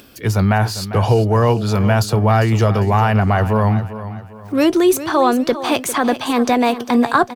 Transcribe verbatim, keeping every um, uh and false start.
is a mess. The whole world is a mess, so why do you draw the line at my room? Rudely's poem depicts how the pandemic and the up